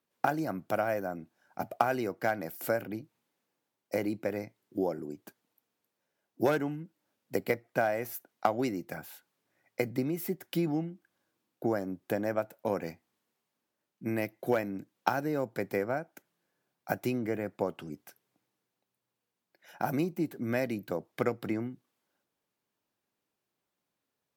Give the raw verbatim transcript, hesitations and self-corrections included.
alian praedan ab alio cane ferri, eripere voluit. Verum decepta est aviditas, et dimisit cibum quem tenebat ore, ne quem adeo petebat attingere potuit. Amitit merito proprium